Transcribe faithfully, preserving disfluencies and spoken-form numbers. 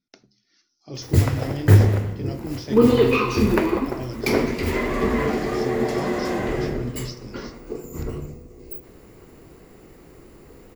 Els comandaments que no aconseguin cap a l'exèrcit foren executats pels franquistes.